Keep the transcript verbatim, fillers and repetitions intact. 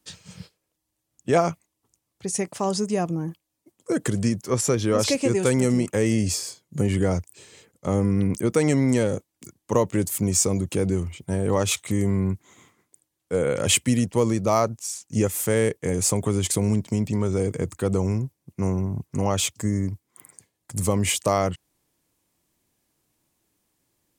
Yeah. Por isso é que falas do diabo, não é? Acredito, ou seja, eu Mas acho que, é que é eu tenho a minha. É isso, bem jogado. Um, eu tenho a minha própria definição do que é Deus, né? Eu acho que uh, a espiritualidade e a fé é, são coisas que são muito íntimas, é, é de cada um. Não, não acho que, que devamos estar